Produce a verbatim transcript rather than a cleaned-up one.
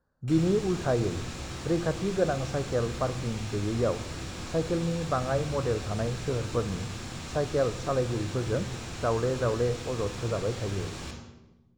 बिनि उल्थायै, रैखाथि गोनां साइकेल पार्किं गैयैयाव साइकेलनि बाङाइ मडेल थानाय सोहोरफोरनि साइकेल सालायगिरिफोरजों जावले-जावले अजद होजाबाय थायो।